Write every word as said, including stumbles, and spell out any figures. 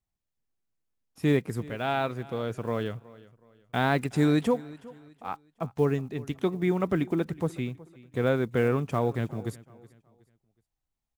Sí, de que superarse y todo ese rollo. Ah, qué chido. De hecho, ah, ah, por en, en TikTok vi una película tipo así, que era de, pero era un chavo que como que